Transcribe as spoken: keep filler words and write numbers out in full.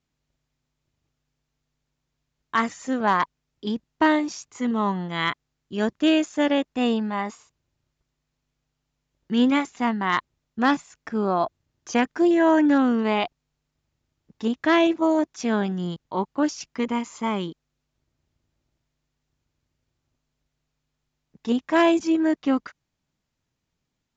明日は一般質問が予定されています。皆様、マスクを着用の上、議会傍聴にお越しください。議会事務局